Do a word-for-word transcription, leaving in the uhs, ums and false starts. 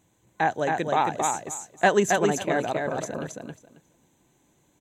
at like at goodbyes. Like goodbyes. At least at when least I care when about I care a person. About a person.